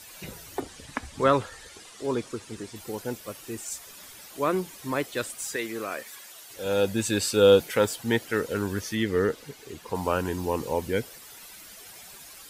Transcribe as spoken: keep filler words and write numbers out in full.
Well, all equipment is important, but this one might just save your life. Uh, this is a transmitter and receiver combined in one object.